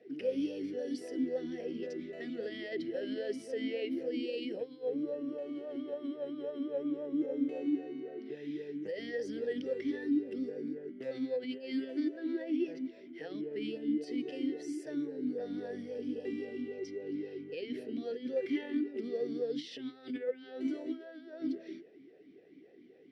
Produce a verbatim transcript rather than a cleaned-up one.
Gave her some light and led her safely home. There's a little candle glowing in the night, helping to give some light. If my little candle shone around the world,